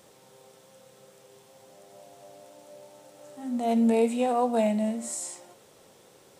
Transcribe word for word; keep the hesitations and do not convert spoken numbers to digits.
And then move your awareness